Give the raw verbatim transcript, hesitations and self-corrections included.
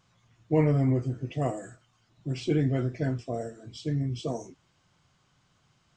One of them with a guitar are sitting by the campfire and singing songs.